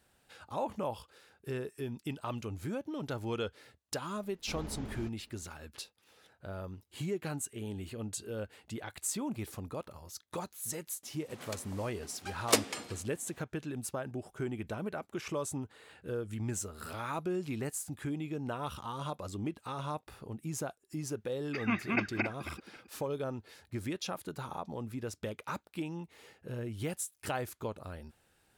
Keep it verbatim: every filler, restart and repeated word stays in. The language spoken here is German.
Auch noch äh, in, in Amt und Würden, und da wurde David schon zum König gesalbt. Ähm, hier ganz ähnlich, und äh, die Aktion geht von Gott aus. Gott setzt hier etwas Neues. Wir haben das letzte Kapitel im zweiten Buch Könige damit abgeschlossen, äh, wie miserabel die letzten Könige nach Ahab, also mit Ahab und Isa, Isabel und, und den Nachfolgern gewirtschaftet haben und wie das bergab ging. Äh, jetzt greift Gott ein.